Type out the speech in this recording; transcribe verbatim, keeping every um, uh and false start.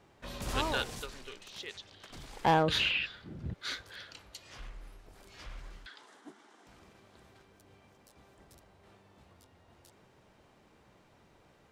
But oh. that doesn't do shit. Ouch.